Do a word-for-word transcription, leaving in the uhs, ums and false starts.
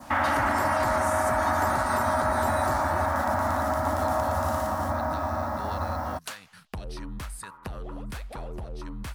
Macetando, vem, tô te macetando, vem que eu vou te